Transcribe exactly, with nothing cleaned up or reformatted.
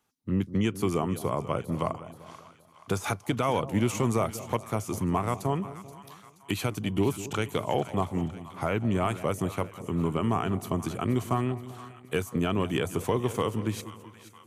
mit mir zusammenzuarbeiten war. Das hat gedauert, wie du schon sagst. Podcast ist ein Marathon. Ich hatte die Durststrecke auch nach einem halben Jahr. Ich weiß noch, ich habe im November einundzwanzig angefangen, ersten Januar die erste Folge veröffentlicht.